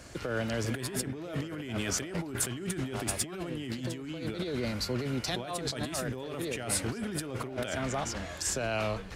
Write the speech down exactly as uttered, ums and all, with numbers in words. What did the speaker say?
В газете было объявление: требуются люди для тестирования видеоигр. Платим по десять долларов в час. Выглядело круто.